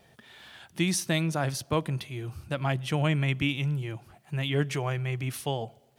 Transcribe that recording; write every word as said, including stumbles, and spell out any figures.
These things I have spoken to you, that my joy may be in you, and that your joy may be full.